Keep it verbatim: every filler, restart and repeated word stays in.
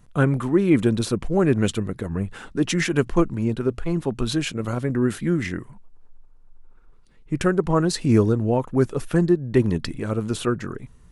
I'm grieved and disappointed, Mister Montgomery, that you should have put me into the painful position of having to refuse you." He turned upon his heel and walked with offended dignity out of the surgery.